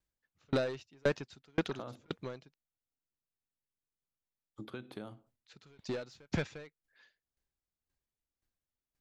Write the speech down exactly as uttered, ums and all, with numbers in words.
Vielleicht, ihr seid ja zu dritt oder Krass. zu viert, meintet Zu dritt, ja. Zu dritt, ja, das wäre perfekt.